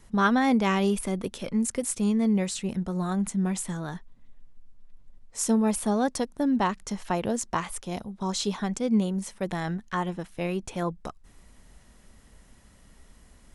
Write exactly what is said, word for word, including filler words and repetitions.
Mama and Daddy said the kittens could stay in the nursery and belong to Marcella. So Marcella took them back to Fido's basket while she hunted names for them out of a fairy tale book.